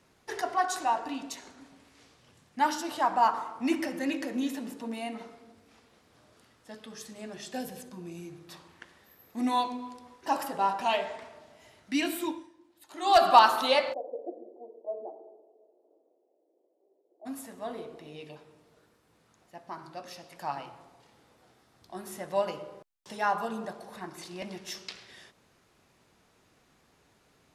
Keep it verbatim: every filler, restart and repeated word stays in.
Така plačljiva priča. Našto ih ja ba nikad za nikad nisam spomenula. Zato što nema šta za spomenuti. Ono, kako se ba kaje, bili su skroz ba slijepi. On se voli pegla. Zapamti, dobro šta ti kaje. On se voli. Da ja volim da kuham crjenjaču.